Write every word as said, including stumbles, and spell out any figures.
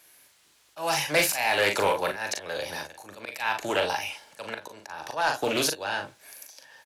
โอ้ยไม่แฟร์เลยโกรธหัวหน้าจังเลยนะแต่คุณก็ไม่กล้าพูดอะไรก้มหน้าก้มตาเพราะว่าคุณรู้สึกว่า